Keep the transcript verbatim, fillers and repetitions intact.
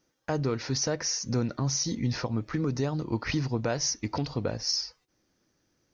Adolphe Sax donne ainsi une forme plus moderne aux cuivres basse et contrebasse.